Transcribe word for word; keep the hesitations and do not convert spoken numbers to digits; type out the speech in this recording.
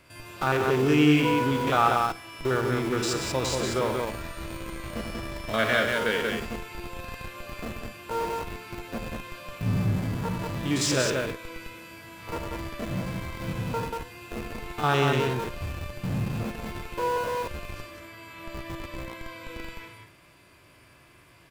I believe we got where we were supposed to go. I have faith. You said it. I am.